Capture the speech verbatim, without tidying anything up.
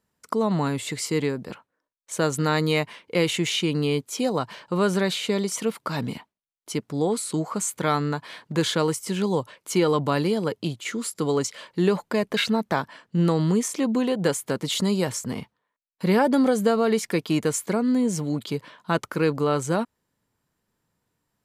ломающихся ребер. Сознание и ощущение тела возвращались рывками. Тепло, сухо, странно, дышалось тяжело, тело болело и чувствовалась легкая тошнота, но мысли были достаточно ясные. Рядом раздавались какие-то странные звуки. Открыв глаза,